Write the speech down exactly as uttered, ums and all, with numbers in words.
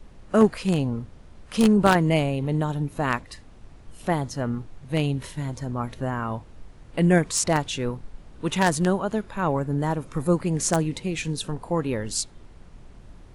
O king, king by name and not in fact, phantom, vain phantom art thou, inert statue, which has no other power than that of provoking salutations from courtiers.